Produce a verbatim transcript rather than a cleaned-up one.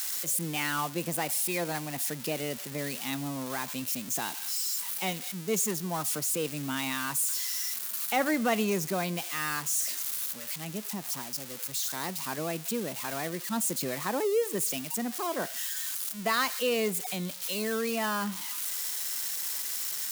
this now because I fear that I'm going to forget it at the very end when we're wrapping things up. And this is more for saving my ass. Everybody is going to ask, where can I get peptides? Are they prescribed? How do I do it? How do I reconstitute it? How do I use this thing? It's in a powder. That is an area